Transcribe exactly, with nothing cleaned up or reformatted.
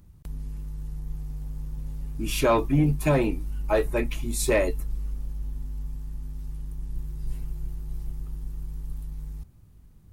"He shall be in time," I think he said.